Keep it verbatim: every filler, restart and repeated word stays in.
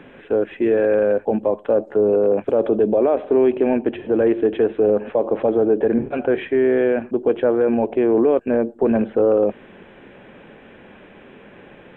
să fie compactat stratul de balastru, îi chemăm pe cei de la I S C să facă faza determinantă și după ce avem ok-ul lor ne punem să